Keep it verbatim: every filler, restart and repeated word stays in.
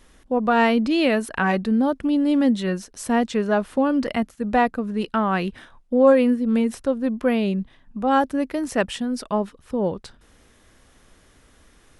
For by ideas I do not mean images such as are formed at the back of the eye or in the midst of the brain, but the conceptions of thought.